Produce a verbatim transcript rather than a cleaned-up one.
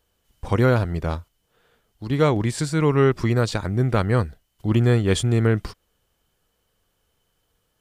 버려야 합니다. 우리가 우리 스스로를 부인하지 않는다면 우리는 예수님을 부...